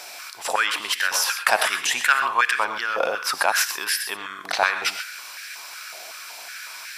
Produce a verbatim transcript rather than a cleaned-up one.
freue ich mich, dass Katrin Schikan heute bei mir äh, zu Gast ist im kleinen